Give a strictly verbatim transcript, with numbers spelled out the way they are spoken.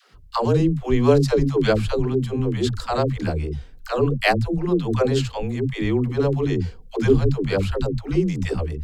আমার এই পরিবার চালিত ব্যবসাগুলোর জন্য বেশ খারাপই লাগে, কারণ এতগুলো দোকানের সঙ্গে পেরে উঠবে না বলে ওদের হয়তো ব্যবসাটা তুলেই দিতে হবে।